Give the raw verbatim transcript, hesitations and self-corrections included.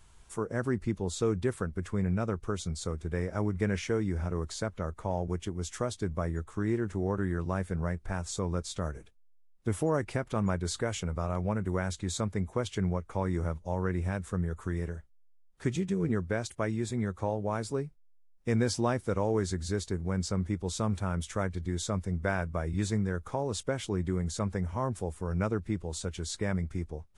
For every people so different between another person. So today I would gonna show you how to accept our call, which it was trusted by your Creator to order your life in right path. So let's start it. Before I kept on my discussion about, I wanted to ask you something. Question: what call you have already had from your Creator? Could you do in your best by using your call wisely? In this life that always existed, when some people sometimes tried to do something bad by using their call, especially doing something harmful for another people, such as scamming people,